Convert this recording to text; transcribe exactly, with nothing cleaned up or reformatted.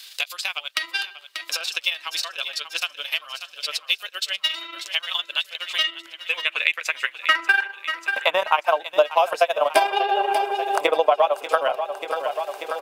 That first half I went, first half I went, so that's just again how we started that lick. So this time I'm doing a hammer on, so it's eighth fret third string, hammering on the ninth fret third string, then we're going to play the eighth fret second string. And then I kind of let it pause for a second, then I went, give it a little vibrato, give it a turnaround, give it a turnaround, give it a turnaround.